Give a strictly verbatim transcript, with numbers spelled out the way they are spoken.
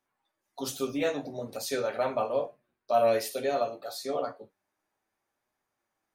Custodia documentació de gran valor per a la història de l'educació a la cultura.